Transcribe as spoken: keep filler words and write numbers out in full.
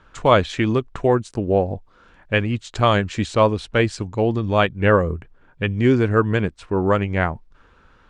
Twice she looked towards the wall, and each time she saw the space of golden light narrowed, and knew that her minutes were running out.